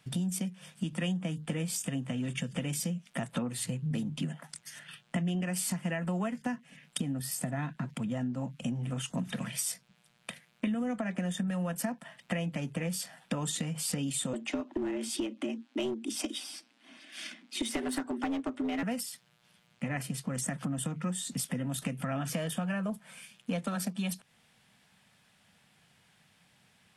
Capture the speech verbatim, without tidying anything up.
quince y treinta y tres, treinta y ocho, trece, catorce, veintiuno. También gracias a Gerardo Huerta, quien nos estará apoyando en los controles. El número para que nos envíe un WhatsApp, treinta y tres, doce, sesenta y ocho, noventa y siete, veintiséis. Si usted nos acompaña por primera vez, gracias por estar con nosotros. Esperemos que el programa sea de su agrado y a todas aquellas